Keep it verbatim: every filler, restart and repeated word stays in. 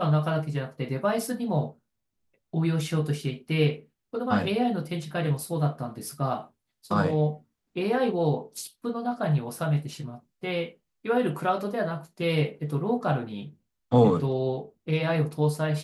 の中だけじゃなくてデバイスにも応用しようとしていて、この前 はい。エーアイ の展示会でもそうだったんですが、そはい。の エーアイ をチップの中に収めてしまって、いわゆるクラウドではなくて、えっと、ローカルに、えっはい。と、エーアイ を搭載